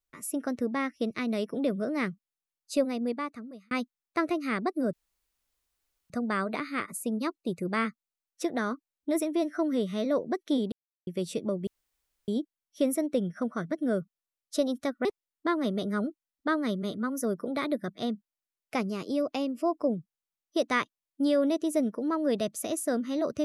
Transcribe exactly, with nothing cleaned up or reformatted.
sinh con thứ ba khiến ai nấy cũng đều ngỡ ngàng. Chiều ngày mười ba tháng mười hai, Tăng Thanh Hà bất ngờ thông báo đã hạ sinh nhóc tỷ thứ ba. Trước đó, nữ diễn viên không hề hé lộ bất kỳ điều về chuyện bầu bí, khiến dân tình không khỏi bất ngờ. Trên Instagram, bao ngày mẹ ngóng, bao ngày mẹ mong rồi cũng đã được gặp em. Cả nhà yêu em vô cùng. Hiện tại, nhiều netizen cũng mong người đẹp sẽ sớm hé lộ thêm